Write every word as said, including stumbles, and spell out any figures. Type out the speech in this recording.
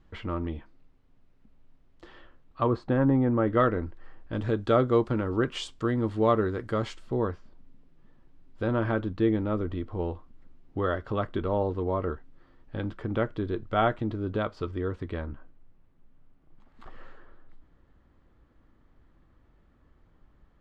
on me. I was standing in my garden, and had dug open a rich spring of water that gushed forth. Then I had to dig another deep hole, where I collected all the water, and conducted it back into the depths of the earth again.